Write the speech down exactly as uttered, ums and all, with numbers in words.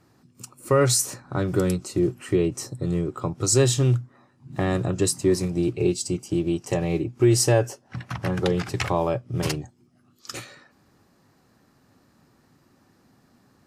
First, I'm going to create a new composition, and I'm just using the H D T V ten eighty preset. I'm going to call it main.